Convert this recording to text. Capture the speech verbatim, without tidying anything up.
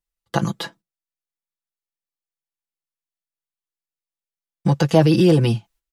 Mutta kävi ilmi,